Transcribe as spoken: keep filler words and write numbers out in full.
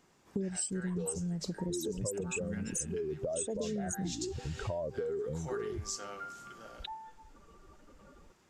Pierwsi ręce macie po prostu wystraszone. Czego nie znacie?